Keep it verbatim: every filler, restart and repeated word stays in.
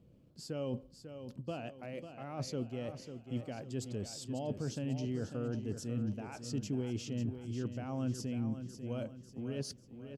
So, so, but I, I also get, you've got just a small percentage of your herd that's in that situation. You're balancing what risk